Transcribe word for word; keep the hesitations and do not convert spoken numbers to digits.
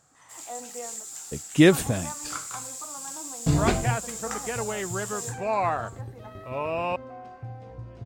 Give thanks. Broadcasting from the Getaway River Bar. Oh.